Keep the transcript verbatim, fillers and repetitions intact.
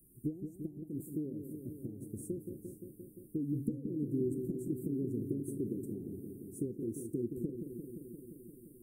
Brush back and forth across the surface. What you don't want to do is press your fingers against the guitar so that they stay put.